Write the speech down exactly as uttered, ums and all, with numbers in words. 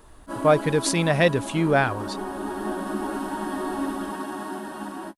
If I could have seen ahead a few hours.